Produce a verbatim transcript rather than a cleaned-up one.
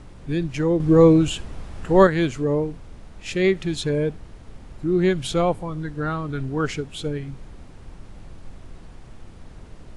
Then Job rose, tore his robe, shaved his head, threw himself on the ground, and worshipped, saying,